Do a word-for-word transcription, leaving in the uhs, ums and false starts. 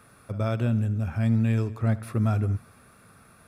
Abaddon in the hangnail cracked from Adam.